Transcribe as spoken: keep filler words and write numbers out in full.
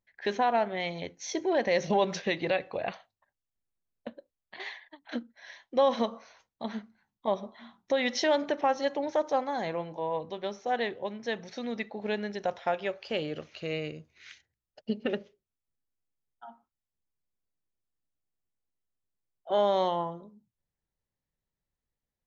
그 사람의 치부에 대해서 먼저 얘기를 할 거야. 너, 어, 어, 너 유치원 때 바지에 똥 쌌잖아, 이런 거. 너 몇 살에 언제 무슨 옷 입고 그랬는지 나 다 기억해, 이렇게. 어,